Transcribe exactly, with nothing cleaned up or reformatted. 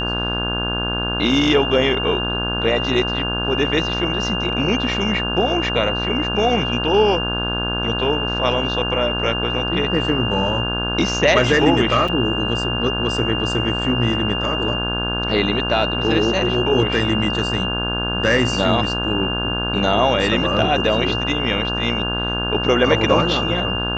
E eu ganho eu ganhar direito de poder ver esses filmes. Assim, tem muitos filmes bons, cara. Filmes bons. Não tô, não tô falando só pra, pra coisa não, porque... Tem filme bom. E séries Mas é boas. Limitado? Ou você, você, vê, você vê filme ilimitado lá? É ilimitado. Mas ou, é séries ou, boas. Ou tem limite, assim, dez não. filmes por... por não, é limitado. É um streaming, é um streaming. O problema ah, é que não tinha... Olhada,